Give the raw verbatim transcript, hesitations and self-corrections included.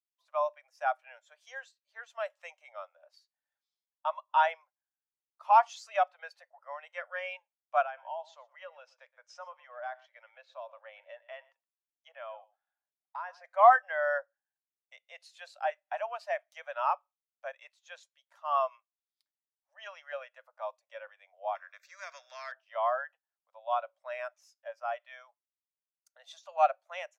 was developing this afternoon. So here's here's my thinking on this. Um, I'm cautiously optimistic we're going to get rain, but I'm also realistic that some of you are actually going to miss all the rain. And, and you know, as a gardener, it's just, I, I don't want to say I've given up, but it's just become really, really difficult to get everything watered. If you have a large yard with a lot of plants, as I do, and it's just a lot of plants,